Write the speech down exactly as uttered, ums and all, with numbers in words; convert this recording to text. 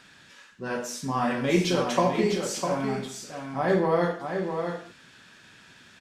That's my major topics. I work. I work.